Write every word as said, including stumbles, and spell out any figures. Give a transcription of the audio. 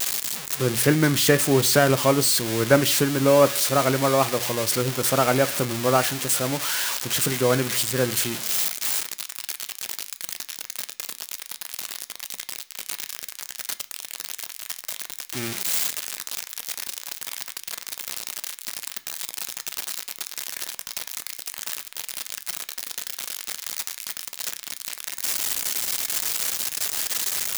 الفيلم مش شايفه سهل خالص، وده مش فيلم اللي هو تتفرج عليه مره واحده وخلاص، لازم تتفرج عليه اكتر من مره عشان تفهمه وتشوف الجوانب الكتيره اللي فيه. مم.